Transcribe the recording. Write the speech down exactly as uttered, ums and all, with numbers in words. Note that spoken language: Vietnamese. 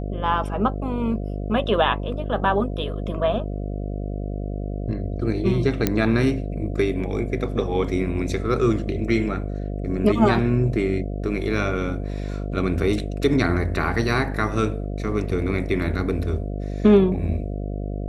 là phải mất mấy triệu bạc, ít nhất là ba bốn triệu tiền vé. Ừ, tôi nghĩ ừ. chắc là nhanh ấy, vì mỗi cái tốc độ thì mình sẽ có ưu nhược điểm riêng mà. Thì mình Đúng đi rồi. nhanh thì tôi nghĩ là là mình phải chấp nhận là trả cái giá cao hơn so với bình thường. Tôi nghĩ điều này là bình thường. Ừ. Ừ.